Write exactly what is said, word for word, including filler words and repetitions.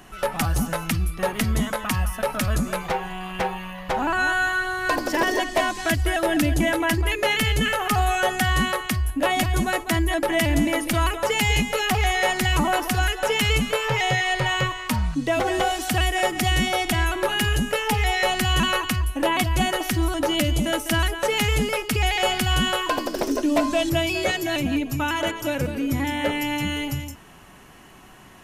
पास inter में पास कर दिया। चल कपट उनके मन में न होला, गायक वतन प्रेमी सोचे कहेला हो सोचे कहेला। डबलो सर जय राम कहेला, राइटर सुजीत सचे लिखेला। डूबे नैया नहीं पार कर दी है।